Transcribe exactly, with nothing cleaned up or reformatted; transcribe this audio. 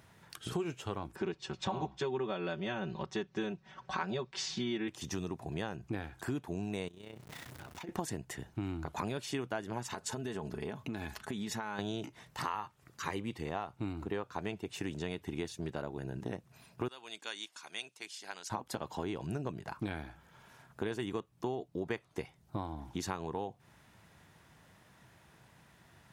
소주처럼. 그렇죠. 전국적으로 가려면 어쨌든 광역시를 기준으로 보면 네. 그 동네의 팔 퍼센트. 음. 그러니까 광역시로 따지면 한 사천 대 정도예요. 네. 그 이상이 다 가입이 돼야 음. 그래요. 가맹택시로 인정해 드리겠습니다라고 했는데 그러다 보니까 이 가맹택시 하는 사업자가 거의 없는 겁니다. 네. 그래서 이것도 오백 대 어. 이상으로